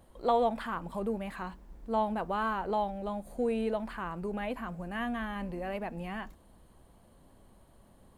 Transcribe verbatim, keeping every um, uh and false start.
เราลองถามเขาดูไหมคะลองแบบว่าลองลองคุยลองถามดูไหมถามหัวหน้างานหรืออะไรแบบนี้